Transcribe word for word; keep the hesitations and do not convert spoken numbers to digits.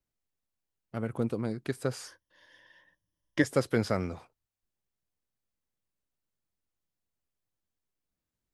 A ver, cuéntame, ¿qué estás, qué estás pensando?